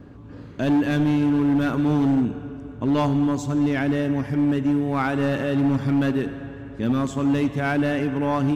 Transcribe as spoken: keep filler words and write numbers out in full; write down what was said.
الأمين المأمون. اللهم صل على محمد وعلى آل محمد كما صليت على إبراهيم